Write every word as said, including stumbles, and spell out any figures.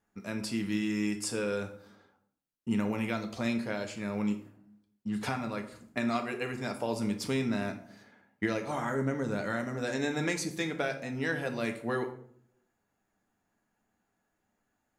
M T V to, you know, when he got in the plane crash, you know, when he, you kind of like, and everything that falls in between that, you're like, oh, I remember that, or I remember that. And then it makes you think about in your head, like, where,